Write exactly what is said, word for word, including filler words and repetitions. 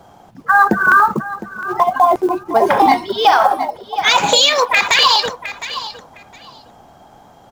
Você sabia? Aqui o papai